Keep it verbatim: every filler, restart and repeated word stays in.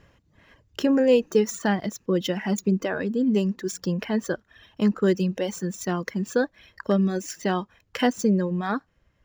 Cumulative sun exposure has been directly linked to skin cancer, including basal cell cancer, squamous cell carcinoma,